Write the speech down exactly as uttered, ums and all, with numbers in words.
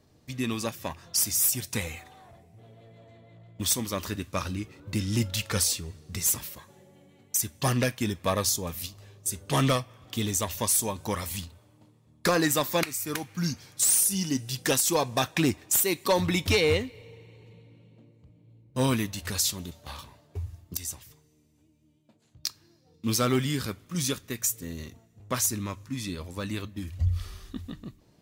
La vie de nos enfants, c'est sur terre. Nous sommes en train de parler de l'éducation des enfants. C'est pendant que les parents sont à vie. C'est pendant que les enfants sont encore à vie. Quand les enfants ne seront plus, si l'éducation a bâclé, c'est compliqué. Hein? Oh, l'éducation des parents, des enfants. Nous allons lire plusieurs textes, pas seulement plusieurs, on va lire deux.